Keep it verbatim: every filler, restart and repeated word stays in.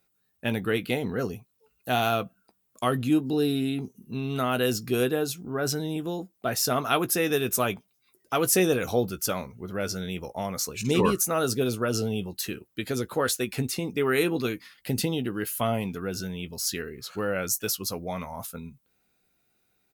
and a great game, really. Uh, arguably not as good as Resident Evil by some. I would say that it's like, I would say that it holds its own with Resident Evil, honestly. Sure. Maybe it's not as good as Resident Evil two, because of course they continue, they were able to continue to refine the Resident Evil series, whereas this was a one-off and